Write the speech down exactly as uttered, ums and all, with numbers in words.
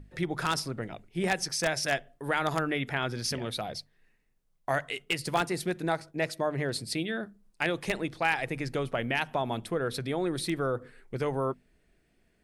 people constantly bring up. He had success at around one hundred eighty pounds at a similar yeah. size. Are, is Devontae Smith the next, next Marvin Harrison Senior? I know Kentley Platt, I think, his goes by Math Bomb on Twitter, said the only receiver with over